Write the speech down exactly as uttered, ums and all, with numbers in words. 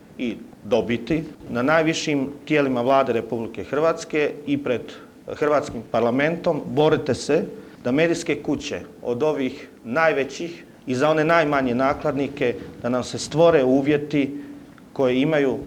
i dobiti na najvišim tijelima Vlade Republike Hrvatske i pred Hrvatskim parlamentom. Borite se da medijske kuće od ovih najvećih i za one najmanje nakladnike da nam se stvore uvjeti koji imaju